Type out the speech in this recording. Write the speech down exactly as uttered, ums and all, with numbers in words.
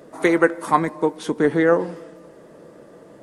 Favorite comic book superhero?